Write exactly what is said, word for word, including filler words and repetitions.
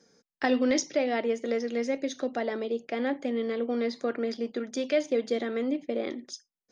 Algunes pregàries de l'Església Episcopal Americana tenen algunes formes litúrgiques lleugerament diferents.